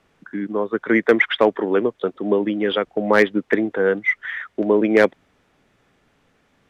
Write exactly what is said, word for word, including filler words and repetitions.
que nós acreditamos que está o problema, portanto uma linha já com mais de trinta anos, uma linha